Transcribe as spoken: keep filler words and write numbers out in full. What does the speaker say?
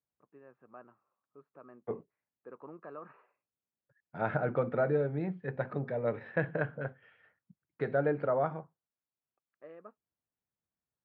Fines de semana, justamente, pero con un calor. Ah, al contrario de mí, estás con calor. ¿Qué tal el trabajo? Eh, va,